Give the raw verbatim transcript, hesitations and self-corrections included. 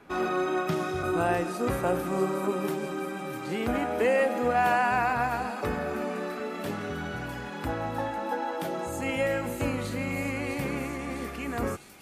Faz o favor de me perdoar se eu fingir que não